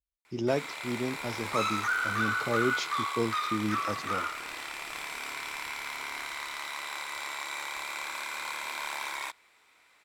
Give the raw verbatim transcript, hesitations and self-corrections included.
He liked reading as a hobby, and he encouraged people to read as well.